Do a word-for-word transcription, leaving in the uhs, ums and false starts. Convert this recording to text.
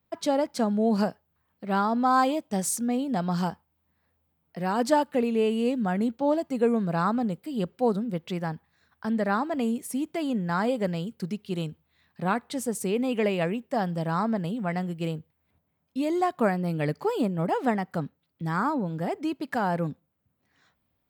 சமூக ராமாய தஸ்மை நமஹ. ராஜாக்களிலேயே மணி போல திகழும் ராமனுக்கு எப்போதும் வெற்றிதான். அந்த ராமனை, சீத்தையின் நாயகனை துதிக்கிறேன். ராட்சச சேனைகளை அழித்த அந்த ராமனை வணங்குகிறேன். எல்லா குழந்தைங்களுக்கும் என்னோட வணக்கம். நான் உங்க தீபிகா அருண்.